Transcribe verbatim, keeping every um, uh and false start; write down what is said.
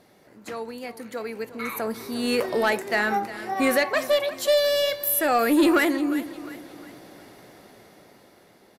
Joey, I took Joey with me, so he liked them. He was like, my favorite chips! So he went